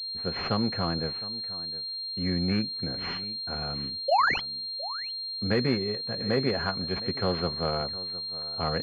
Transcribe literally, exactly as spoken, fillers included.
for some kind of some kind of uniqueness. Um, maybe it, maybe it happened just because of uh, our